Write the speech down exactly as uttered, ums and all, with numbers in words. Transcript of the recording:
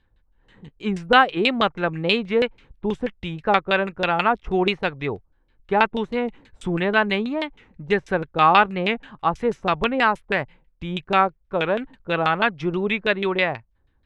इसदा एह् मतलब नेईं जे तुस टीकाकरण कराना छोड़ी सकदे ओ। क्या तुसें सुने दा नेईं ऐ जे सरकार ने असें सभनें आस्तै टीकाकरण कराना जरूरी करी ओड़ेआ ऐ?